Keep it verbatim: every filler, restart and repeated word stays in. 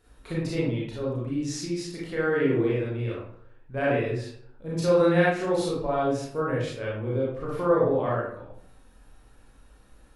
continued till the bees ceased to carry away the meal, that is, until the natural supplies furnished them with a preferable article.